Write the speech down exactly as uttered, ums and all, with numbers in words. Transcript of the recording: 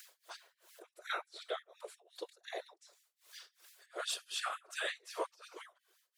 Dan aten ze daar dan bijvoorbeeld op het eiland. Er was een speciale tijd, want